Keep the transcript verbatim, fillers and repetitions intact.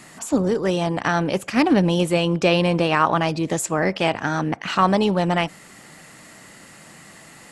Absolutely. And um, it's kind of amazing day in and day out when I do this work at um, how many women I